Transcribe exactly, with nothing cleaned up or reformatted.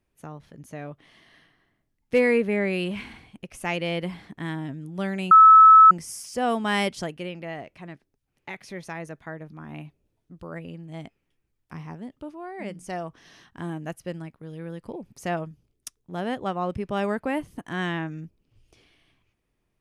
itself. And so very, very excited, um, learning so much, like getting to kind of exercise a part of my brain that I haven't before. Mm-hmm. And so um, that's been like really, really cool. So love it. Love all the people I work with. Um,